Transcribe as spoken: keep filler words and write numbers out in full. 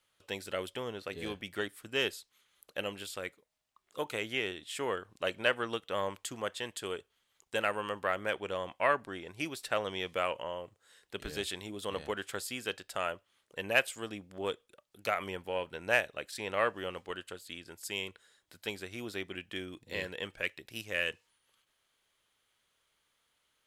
things that I was doing. It's like, yeah. you would be great for this. And I'm just like, okay, yeah, sure. Like, never looked um too much into it. Then I remember I met with um Arbery, and he was telling me about um the position. Yeah. He was on the yeah. board of trustees at the time, and that's really what got me involved in that. Like, seeing Arbery on the board of trustees and seeing the things that he was able to do yeah. and the impact that he had.